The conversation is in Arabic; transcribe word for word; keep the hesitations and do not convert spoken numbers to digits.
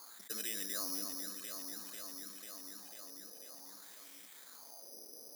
تمرين اليوم اليوم اليوم اليوم اليوم اليوم